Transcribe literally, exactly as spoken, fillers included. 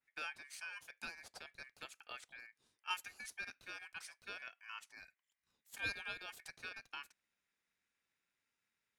After